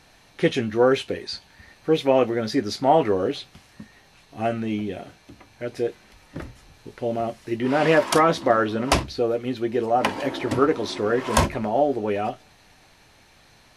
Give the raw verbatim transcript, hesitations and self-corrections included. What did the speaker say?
kitchen drawer space. First of all, we're going to see the small drawers on the, uh, that's it, we'll pull them out. They do not have crossbars in them, so that means we get a lot of extra vertical storage, and they come all the way out.